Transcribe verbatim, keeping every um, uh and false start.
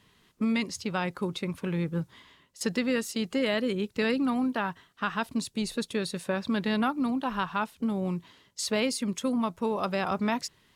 mens de var i coachingforløbet. Så det vil jeg sige, det er det ikke. Det er ikke nogen, der har haft en spiseforstyrrelse først, men det er nok nogen, der har haft nogle svage symptomer på at være opmærksom